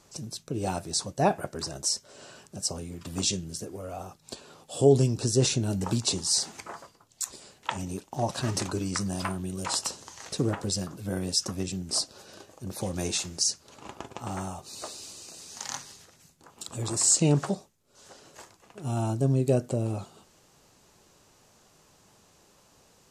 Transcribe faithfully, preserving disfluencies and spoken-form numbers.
It's pretty obvious what that represents. That's all your divisions that were uh, holding position on the beaches. And you all kinds of goodies in that army list to represent the various divisions and formations. Uh, there's a sample. Uh, then we've got the